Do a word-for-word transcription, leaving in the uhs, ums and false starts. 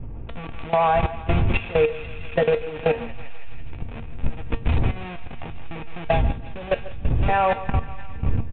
lie in the shape that it was in. Now,